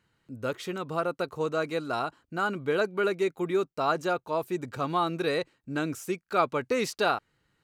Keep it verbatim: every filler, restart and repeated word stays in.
ದಕ್ಷಿಣ ಭಾರತಕ್ ಹೋದಾಗೆಲ್ಲ ನಾನ್ ಬೆಳಗ್ಬೆಳಗ್ಗೆ ಕುಡ್ಯೋ ತಾಜಾ ಕಾಫಿದ್ ಘಮ ಅಂದ್ರೆ ನಂಗ್ ಸಿಕ್ಕಾಪಟ್ಟೆ ಇಷ್ಟ.